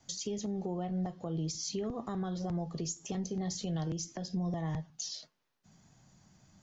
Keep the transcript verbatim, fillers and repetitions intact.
si és un govern de coalició amb els democristians i nacionalistes moderats.